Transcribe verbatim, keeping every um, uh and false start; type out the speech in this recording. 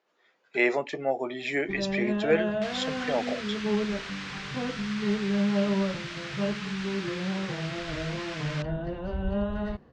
et éventuellement religieux et spirituels sont pris en compte.